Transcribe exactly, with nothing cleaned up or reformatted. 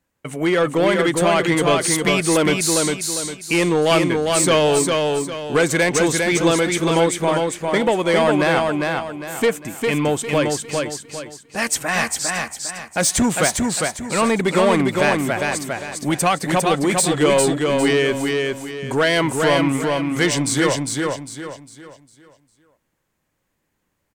If we are going we are to be going talking, to be talking about, about speed, limits speed limits in London, in London. So, so residential, residential speed limits speed for the most part, most part. Think about what they, are, now. They are now. fifty, fifty in most places. In most places. That's fast. That's fast. That's too fast. That's too fast. We don't need to be going, be going that fast. fast. We talked a couple we talked of weeks ago, ago with, with Graham from, from Vision Zero. Vision Zero.